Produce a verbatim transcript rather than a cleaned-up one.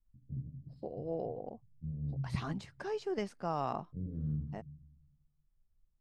ほう。ほさんじゅっかい以上ですか。うん。え